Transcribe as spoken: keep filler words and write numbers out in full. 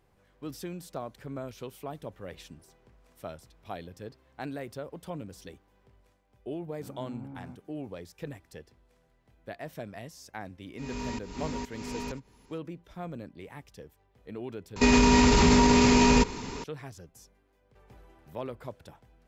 will soon start commercial flight operations, first piloted and later autonomously. Always on and always connected. The F M S and the independent monitoring system will be permanently active in order to mitigate hazards. Volocopter,